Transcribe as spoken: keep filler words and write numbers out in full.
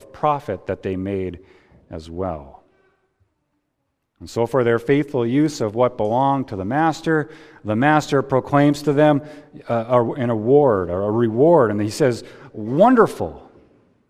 profit that they made as well. And so for their faithful use of what belonged to the master, the master proclaims to them uh, an award or a reward. And he says, wonderful,